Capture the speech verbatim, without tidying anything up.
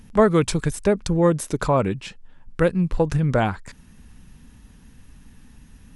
Vargo took a step towards the cottage. Breton pulled him back.